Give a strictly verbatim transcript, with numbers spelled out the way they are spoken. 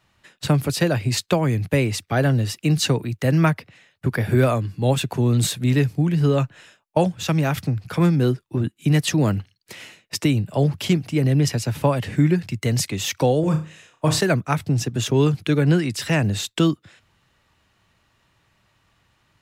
som fortæller historien bag spejdernes indtog i Danmark. Du kan høre om morsekodens vilde muligheder, og som i aften komme med ud i naturen. Sten og Kim, de har nemlig sat sig for at hylde de danske skove, og selvom aftens episode dykker ned i træernes død,